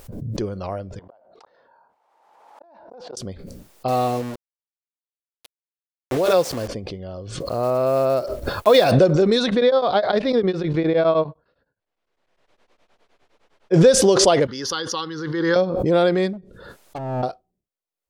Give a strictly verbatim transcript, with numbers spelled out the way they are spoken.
doing the R M thing. That's just me. Um, what else am I thinking of? Uh, oh yeah, the the music video. I, I think the music video. This looks like a B-side song music video. You know what I mean? Uh,